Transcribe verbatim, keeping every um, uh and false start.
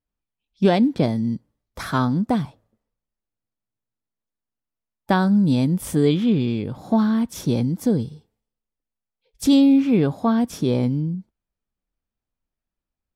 元稹，唐代。当年此日花前醉，今日花前